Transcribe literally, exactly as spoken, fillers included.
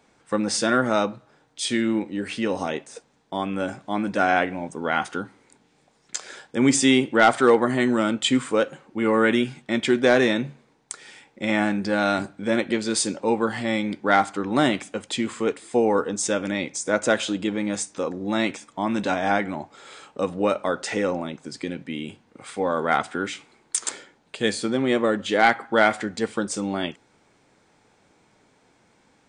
from the center hub to your heel height on the on the diagonal of the rafter. Then we see rafter overhang run two foot. We already entered that in, and uh, then it gives us an overhang rafter length of two foot four and seven eighths. That's actually giving us the length on the diagonal of what our tail length is going to be for our rafters. Okay, so then we have our jack rafter difference in length.